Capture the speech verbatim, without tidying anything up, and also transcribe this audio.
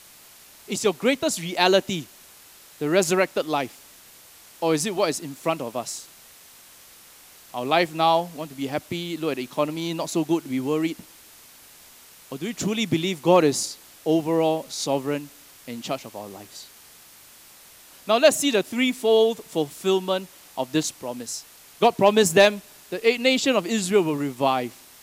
Is your greatest reality the resurrected life? Or is it what is in front of us? Our life now, want to be happy, look at the economy, not so good, be worried. Or do we truly believe God is overall sovereign and in charge of our lives? Now let's see the threefold fulfillment of this promise. God promised them the nation of Israel will revive.